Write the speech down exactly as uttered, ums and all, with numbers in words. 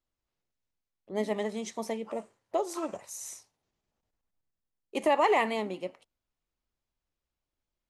Planejamento a gente consegue ir pra todos os lugares. E trabalhar, né, amiga?